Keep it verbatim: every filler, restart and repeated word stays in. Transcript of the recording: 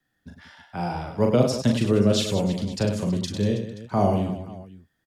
Uh, Robert, thank you very much for making time for me today. How are you?